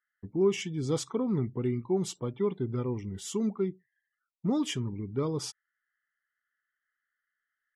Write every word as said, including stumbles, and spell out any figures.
По площади за скромным пареньком с потертой дорожной сумкой молча наблюдала